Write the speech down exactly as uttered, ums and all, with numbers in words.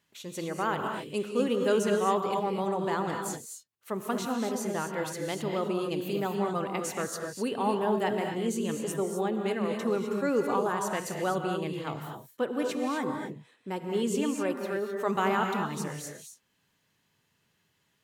in your body, including those involved in hormonal balance. From functional medicine doctors to mental well-being and female hormone experts, we all know that magnesium is the one mineral to improve all aspects of well-being and health. But which one? Magnesium Breakthrough from Bioptimizers.